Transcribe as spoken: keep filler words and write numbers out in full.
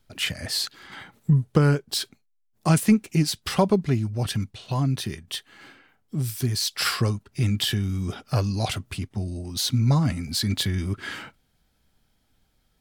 chess, but I think it's probably what implanted this trope into a lot of people's minds, into